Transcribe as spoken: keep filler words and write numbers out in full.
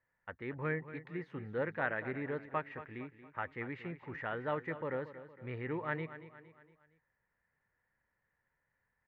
खाते भयण इतली सुंदर कारागिरी रचपाक शकली हाचे विशीं खुशाल जावचे परस मेहरू आनी